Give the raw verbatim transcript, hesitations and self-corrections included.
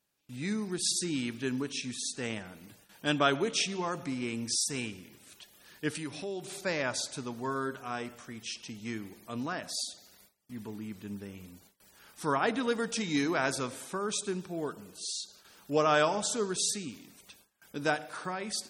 you received in which you stand, and by which you are being saved, if you hold fast to the word I preached to you, unless you believed in vain. For I delivered to you as of first importance what I also received, that Christ